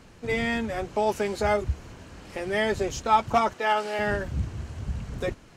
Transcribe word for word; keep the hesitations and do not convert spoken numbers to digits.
in and pull things out. And there's a stopcock down there.